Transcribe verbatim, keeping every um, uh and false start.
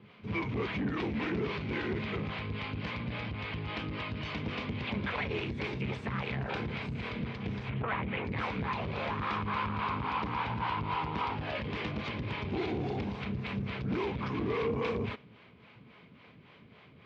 And crazy desires running down my life. Ooh, look up.